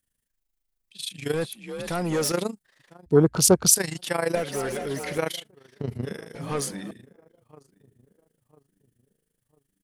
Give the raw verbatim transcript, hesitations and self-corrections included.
Yönet, bir tane yazarın böyle kısa kısa hikayeler, böyle öyküler Hı hı. e, haz,